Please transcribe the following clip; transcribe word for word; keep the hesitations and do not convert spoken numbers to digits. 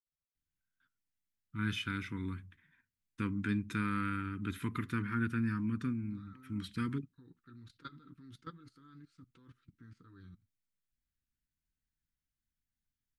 عايش عايش والله. طب انت بتفكر تعمل حاجة تانية عامة في آه، المستقبل؟ هو في المستقبل في المستقبل الصراحة نفسي أتطور في التنس أوي يعني.